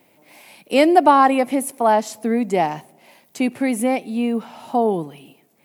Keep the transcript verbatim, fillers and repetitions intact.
in the body of his flesh through death, to present you holy